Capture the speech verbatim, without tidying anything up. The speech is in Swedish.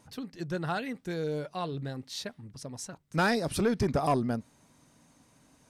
Jag tror inte, den här är inte allmänt känd på samma sätt. Nej, absolut inte allmänt